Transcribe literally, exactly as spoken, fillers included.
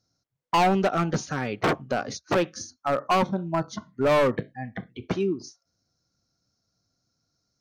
On the underside, the streaks are often much blurred and diffuse.